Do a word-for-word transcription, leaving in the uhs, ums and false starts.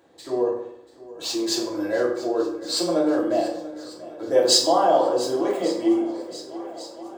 store, or seeing someone in an airport, someone I've never met, but they have a smile as they're looking at me.